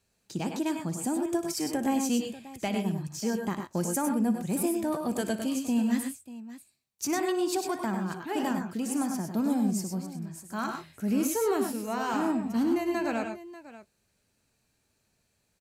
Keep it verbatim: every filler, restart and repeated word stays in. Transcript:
キラキラ星ソング特集と題し、ふたりが持ち寄った星ソングのプレゼントをお届けしています。ちなみにしょこたんは普段クリスマスはどのように過ごしてますか？クリスマスは残念ながら